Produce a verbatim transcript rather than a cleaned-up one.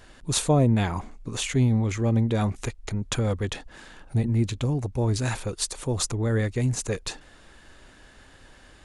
was fine now, but the stream was running down thick and turbid, and it needed all the boys' efforts to force the wherry against it.